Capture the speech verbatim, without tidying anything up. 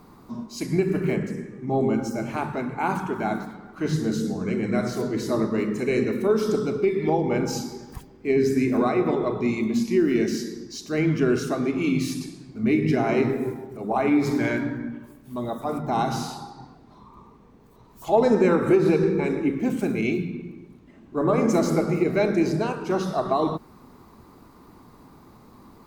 significant moments that happened after that Christmas morning, and that's what we celebrate today. The first of the big moments is the arrival of the mysterious strangers from the east, the Magi, the wise men, mga pantas. Calling their visit an epiphany reminds us that the event is not just about